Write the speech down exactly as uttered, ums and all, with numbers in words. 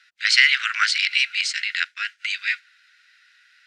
Biasanya informasi ini bisa didapat di web